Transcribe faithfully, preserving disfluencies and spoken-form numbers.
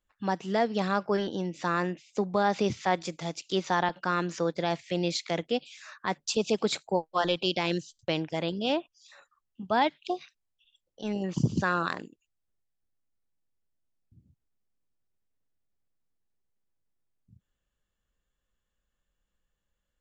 मतलब यहाँ कोई इंसान सुबह से सज धज के सारा काम सोच रहा है, फिनिश करके अच्छे से कुछ क्वालिटी टाइम स्पेंड करेंगे। बट इंसान।